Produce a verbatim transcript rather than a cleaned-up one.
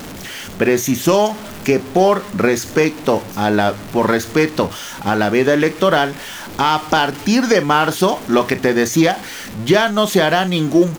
Precisó que por respecto a la, por respeto a la veda electoral, a partir de marzo, lo que te decía, ya no se hará ningún